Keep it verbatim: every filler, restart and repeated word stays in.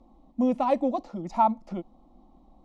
มือซ้ายกูก็ถือชามถือ